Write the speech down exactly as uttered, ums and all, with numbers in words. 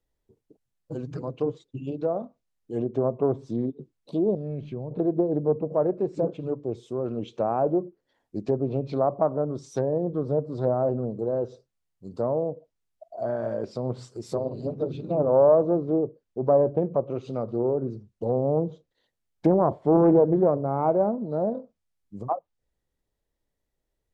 Ele tem uma torcida, ele tem uma torcida que enche. Ontem ele, deu- ele botou quarenta e sete mil pessoas no estádio e teve gente lá pagando cem, duzentos reais no ingresso. Então, é, são, são rendas generosas. O, o Bahia tem patrocinadores bons, tem uma folha milionária, né?